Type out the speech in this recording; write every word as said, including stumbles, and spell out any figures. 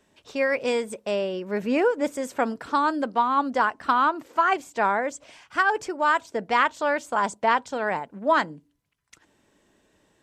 Here is a review. This is from con the bomb dot com. Five stars. How to watch The Bachelor slash Bachelorette. One.